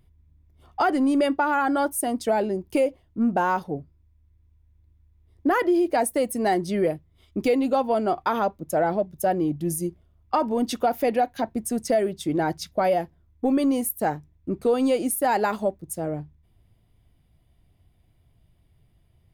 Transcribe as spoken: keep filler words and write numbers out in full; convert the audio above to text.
Ọ dị n'ime mpaghara North Central nke mba ahụ. N'adịghị ka steeti Nigeria, nke ndị gọvanọ ahọpụtara ahọpụta na-eduzi, ọ bụ nchịkwa Federal Capital Territory na-achịkwa ya, bụ minista nke onye isi ala họpụtara.